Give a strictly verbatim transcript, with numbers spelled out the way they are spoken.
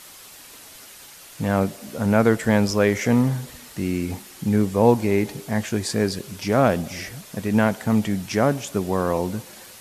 Now, another translation, the New Vulgate, actually says, judge. I did not come to judge the world,